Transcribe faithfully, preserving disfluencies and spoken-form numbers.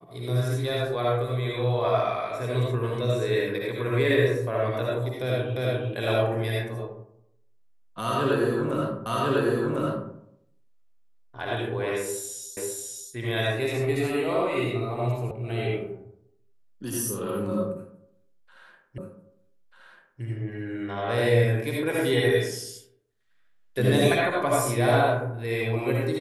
Y no sé si quieras jugar conmigo a hacernos preguntas de, de qué prefieres para matar un poquito el, el, el aburrimiento. Hágale de una, hágale de una. Dale, pues. Si mira, si quieres empiezo yo y nos vamos por una y una. Listo, de una. Mm, a ver, ¿qué prefieres? ¿Tener la capacidad de volverte